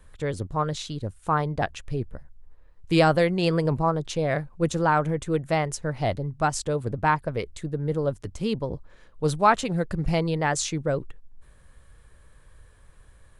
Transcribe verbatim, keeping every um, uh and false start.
upon a sheet of fine Dutch paper, the other kneeling upon a chair, which allowed her to advance her head and bust over the back of it to the middle of the table, was watching her companion as she wrote.